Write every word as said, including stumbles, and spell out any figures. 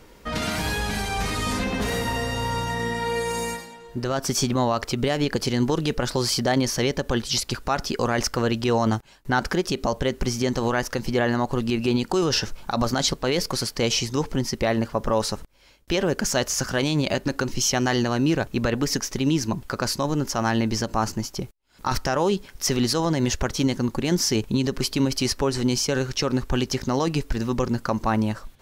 двадцать седьмого октября в Екатеринбурге прошло заседание Совета политических партий Уральского региона. На открытии полпред президента в Уральском федеральном округе Евгений Куйвышев обозначил повестку, состоящую из двух принципиальных вопросов. Первый касается сохранения этноконфессионального мира и борьбы с экстремизмом как основы национальной безопасности. А второй – цивилизованной межпартийной конкуренции и недопустимости использования серых и черных политтехнологий в предвыборных кампаниях.